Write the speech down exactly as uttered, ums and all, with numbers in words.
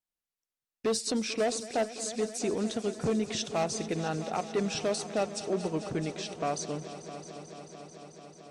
Bis zum Schlossplatz wird sie Untere Königstraße genannt, ab dem Schlossplatz Obere Königstraße.